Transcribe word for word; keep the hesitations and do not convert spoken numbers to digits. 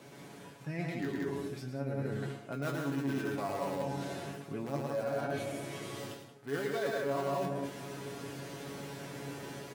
Thank you. There's another another leader to follow. We love that. Very good. Well,